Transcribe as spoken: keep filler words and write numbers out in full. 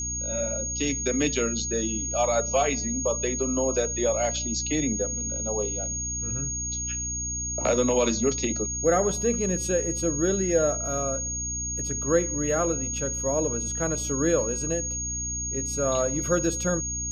uh, take the measures they are advising, but they don't know that they are actually scaring them in, in a way. Yani. Mm-hmm. I don't know what is your take on it. What I was thinking, it's a, it's a really, uh, uh, it's a great reality check for all of us. It's kind of surreal, isn't it? It's uh, you've heard this term,